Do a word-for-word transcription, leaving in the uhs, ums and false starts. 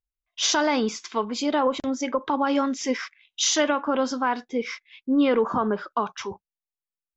Szaleństwo wyzierało się z jego pałających, szeroko rozwartych, nieruchomych oczu.